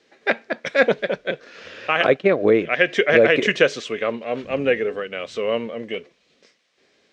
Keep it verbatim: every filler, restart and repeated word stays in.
I, I can't wait. I had two. I, like, I had two tests this week. I'm I'm I'm negative right now, so I'm I'm good.